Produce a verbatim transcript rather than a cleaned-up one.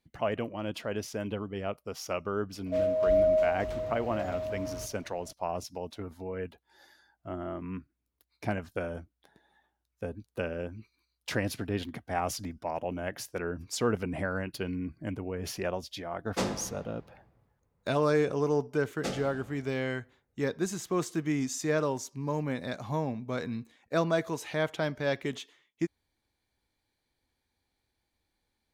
probably don't want to try to send everybody out to the suburbs and then bring them back. You probably want to have things as central as possible to avoid um, kind of the the the transportation capacity bottlenecks that are sort of inherent in in the way Seattle's geography is set up. L A, a little different geography there. Yeah, this is supposed to be Seattle's moment at home, but in Al Michaels' halftime package,